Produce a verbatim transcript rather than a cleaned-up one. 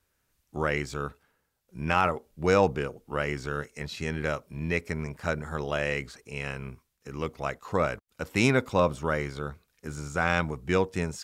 razor, not a well-built razor, and she ended up nicking and cutting her legs, and it looked like crud. Athena Club's razor is designed with built-in